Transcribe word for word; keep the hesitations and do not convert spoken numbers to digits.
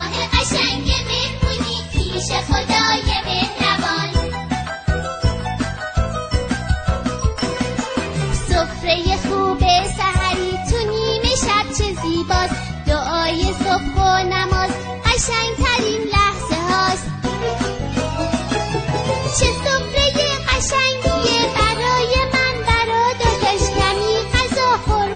قشنگ مهمونی پیش خدای مهربان. سفره خوب سحری تو نیمه شب چه زیباست، دعای صبح و نماز قشنگترین لحظه هاست. چه سفره قشنگیه برای من برادر، داشت کمی غذا خور